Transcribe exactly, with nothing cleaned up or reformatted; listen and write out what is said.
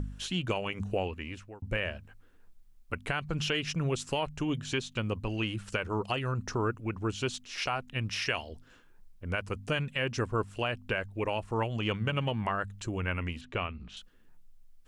Seagoing qualities were bad, but compensation was thought to exist in the belief that her iron turret would resist shot and shell, and that the thin edge of her flat deck would offer only a minimum mark to an enemy's guns.